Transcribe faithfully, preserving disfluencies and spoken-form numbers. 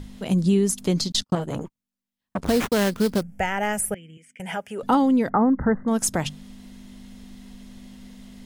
and used vintage clothing. A place where a group of badass ladies can help you own your own personal expression.